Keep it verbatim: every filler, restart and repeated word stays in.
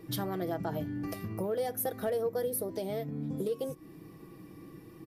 अच्छा माना जाता है। घोड़े अक्सर खड़े होकर ही सोते हैं, लेकिन